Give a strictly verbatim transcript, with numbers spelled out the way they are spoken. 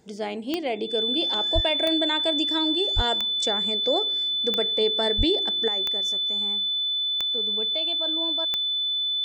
Design ही ready करूँगी, आपको pattern बनाकर दिखाऊँगी। आप चाहें तो दुपट्टे पर भी अप्लाई कर सकते हैं। तो दुपट्टे के पल्लुओं पर